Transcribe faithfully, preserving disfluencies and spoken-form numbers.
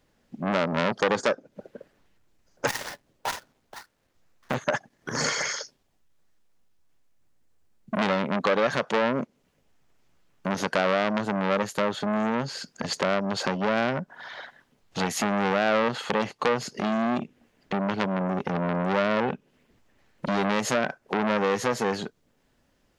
No, no, pero está... Mira, en Corea, Japón, nos acabábamos de mudar a Estados Unidos, estábamos allá, recién llegados, frescos, y vimos el mundial, y en esa, una de esas es